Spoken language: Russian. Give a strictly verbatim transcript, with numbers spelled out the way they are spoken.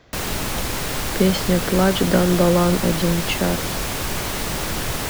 песня плач дан балан один час